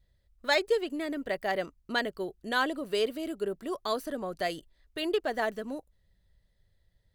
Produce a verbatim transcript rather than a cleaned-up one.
వైద్య విజ్ఞానం ప్రకారం మనకు నాలుగు వేర్వేరు గ్రూపులు అవసరమవుతాయి పిండి పదార్థము